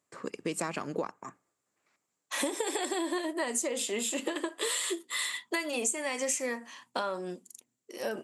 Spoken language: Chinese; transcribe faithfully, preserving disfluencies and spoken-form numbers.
腿被家长管嘛。那确实是。那你现在就是嗯呃